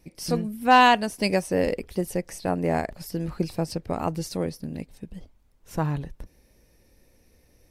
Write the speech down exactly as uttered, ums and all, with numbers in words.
Såg mm. världens snyggaste klitsexrandiga kostym med skyltfönster på Adde Stories nu när jag gick förbi. Så härligt.